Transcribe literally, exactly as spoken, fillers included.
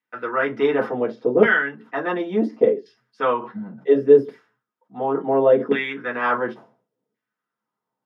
have the right data from which to learn, and then a use case. So mm. is this more more likely than average